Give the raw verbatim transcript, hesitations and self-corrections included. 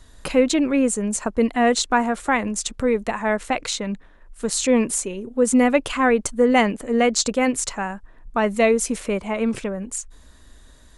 Cogent reasons have been urged by her friends to prove that her affection for Struensee was never carried to the length alleged against her by those who feared her influence.